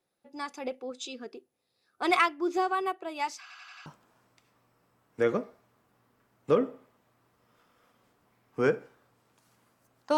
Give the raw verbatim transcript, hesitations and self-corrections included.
ઘટના સ્થળે પહોંચી હતી અને આગ બુઝાવવાના પ્રયાસ દેખો દોડ હવે